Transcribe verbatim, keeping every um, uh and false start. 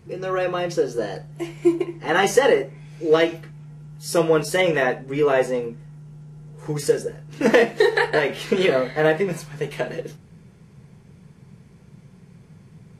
in their right mind says that? And I said it like someone saying that, realizing who says that. Like, you know, and I think that's why they cut it.